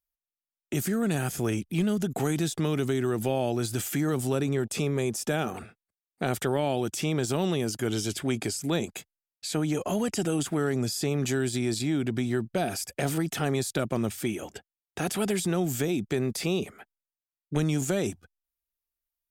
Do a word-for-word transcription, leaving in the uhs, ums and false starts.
If you're an athlete, you know the greatest motivator of all is the fear of letting your teammates down. After all, a team is only as good as its weakest link. So you owe it to those wearing the same jersey as you to be your best every time you step on the field. That's why there's no vape in team. When you vape,